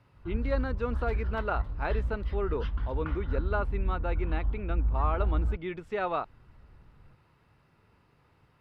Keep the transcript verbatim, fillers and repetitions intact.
Indiana Jones ಆಗಿದ್ನಲ್ಲ Harrison Ford, ಅವಂದು ಎಲ್ಲಾ ಸಿನಿಮಾದಾಗಿನ acting ನಂಗೆ ಭಾಳ ಮನಸ್ಸಿಗೆ ಹಿಡಿಸ್ಯಾವ.